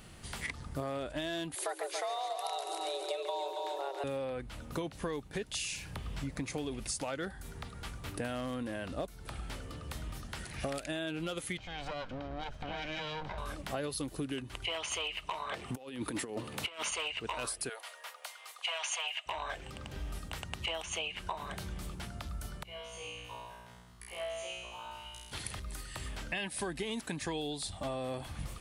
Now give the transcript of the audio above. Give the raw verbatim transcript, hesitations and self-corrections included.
Uh, and for control of the gimbal, the GoPro pitch, you control it with the slider, down and up. Uh, and another feature is that with radio, I also included failsafe on volume control failsafe with on. S two. Failsafe on. Failsafe on. Failsafe on. Failsafe on. And for gain controls, uh,